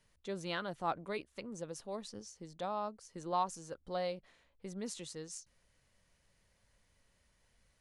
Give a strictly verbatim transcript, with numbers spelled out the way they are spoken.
Josiana thought great things of his horses, his dogs, his losses at play, his mistresses.